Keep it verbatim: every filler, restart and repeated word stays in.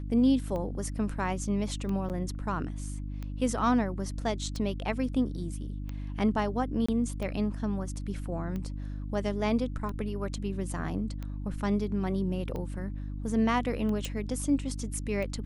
The needful was comprised in Mister Moreland's promise. His honor was pledged to make everything easy, and by what means their income was to be formed, whether landed property were to be resigned or funded money made over, was a matter in which her disinterested spirit took